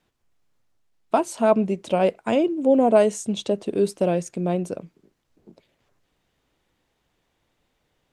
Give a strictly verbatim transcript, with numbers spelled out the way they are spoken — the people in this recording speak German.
Was haben die drei einwohnerreichsten Städte Österreichs gemeinsam?